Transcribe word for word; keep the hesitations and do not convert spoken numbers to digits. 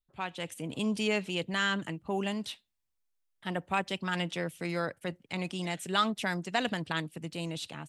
projects in India, Vietnam, and Poland, and a project manager for your for Energinet's long-term development plan for the Danish gas